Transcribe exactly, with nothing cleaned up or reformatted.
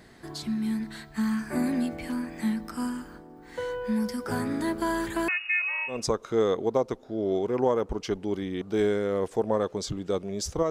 어쩌면 마음이 변할까 모두가 날 바라. Că odată cu reluarea procedurii de formare a Consiliului de Administrație